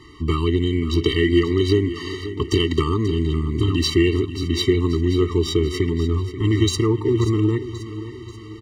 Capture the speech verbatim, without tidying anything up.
Belgen in zitten eigen jongens in. Dat trekt aan en uh, die, sfeer, die sfeer van de woensdag was uh, fenomenaal. En nu gisteren ook over een lek.